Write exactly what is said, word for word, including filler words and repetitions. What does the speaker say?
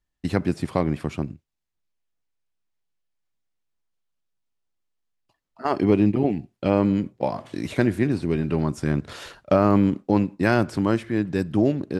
Ich habe jetzt die Frage nicht verstanden. Ah, über den Dom. Ähm, boah, ich kann dir vieles über den Dom erzählen. Ähm, und ja, zum Beispiel der Dom